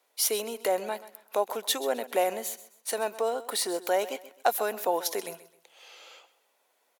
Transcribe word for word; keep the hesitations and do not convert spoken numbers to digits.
Scene i Danmark, hvor kulturerne blandes, så man både kunne sidde og drikke og få en forestilling.